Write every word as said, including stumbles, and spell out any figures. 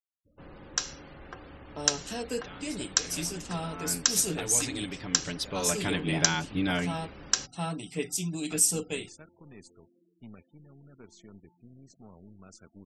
I wasn't going to become a principal. I kind of knew that, you know.